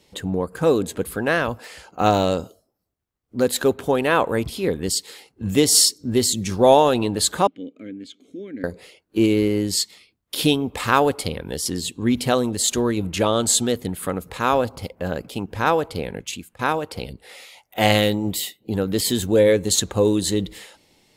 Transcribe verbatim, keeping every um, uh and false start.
to more codes. But for now, uh, let's go point out right here, this, this, this drawing in this couple, or in this corner, is King Powhatan. This is retelling the story of John Smith in front of Powhatan, uh, King Powhatan, or Chief Powhatan. And, you know, this is where the supposed